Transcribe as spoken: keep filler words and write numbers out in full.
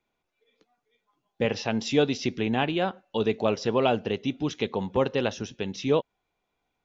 Per sanció disciplinària o de qualsevol altre tipus que comporte la suspensió